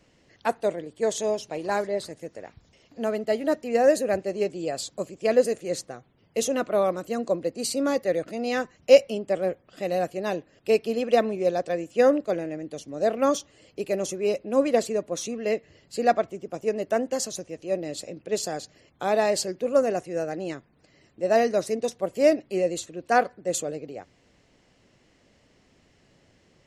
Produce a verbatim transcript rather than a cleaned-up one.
actos religiosos, bailables, etcétera. noventa y una actividades durante diez días, oficiales de fiesta. Es una programación completísima, heterogénea e intergeneracional, que equilibra muy bien la tradición con los elementos modernos y que no hubiera sido posible sin la participación de tantas asociaciones, empresas. Ahora es el turno de la ciudadanía, de dar el doscientos por ciento y de disfrutar de su alegría.